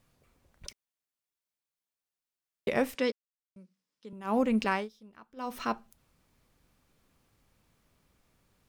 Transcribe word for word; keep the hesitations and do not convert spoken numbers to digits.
Je öfter ich genau den gleichen Ablauf habe,